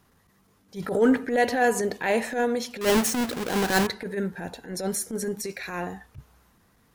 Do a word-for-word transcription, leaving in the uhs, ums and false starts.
Die Grundblätter sind eiförmig, glänzend und am Rand gewimpert, ansonsten sind sie kahl.